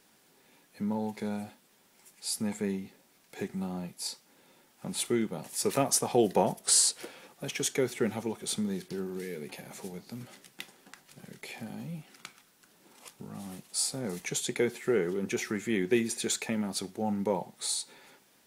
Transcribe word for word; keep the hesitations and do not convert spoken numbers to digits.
Emolga, Snivy, Pignite and Swoobat. So that's the whole box. Let's just go through and have a look at some of these, be really careful with them. Okay, right, so just to go through and just review, these just came out of one box.